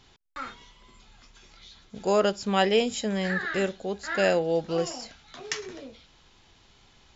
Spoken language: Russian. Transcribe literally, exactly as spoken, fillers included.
город смоленщина иркутская область